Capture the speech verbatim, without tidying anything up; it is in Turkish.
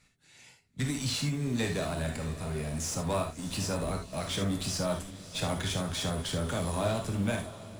Bir de işimle de alakalı tabii yani. Sabah iki saat, akşam iki saat şarkı şarkı şarkı şarkı. Abi hayatım ben.